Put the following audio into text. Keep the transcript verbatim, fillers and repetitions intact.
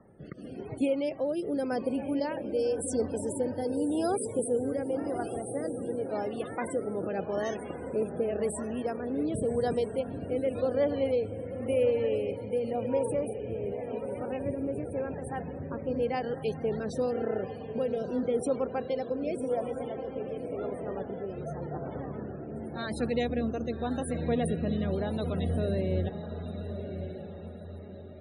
Tiene hoy una matrícula de ciento sesenta niños que seguramente va a crecer, tiene todavía espacio como para poder este, recibir a más niños, seguramente en el correr de, de, de los meses, eh, en el correr de los meses se va a empezar a generar este, mayor bueno, intención por parte de la comunidad y seguramente el año que viene tengamos una matrícula más alta. Ah, yo quería preguntarte cuántas escuelas se están inaugurando con esto de la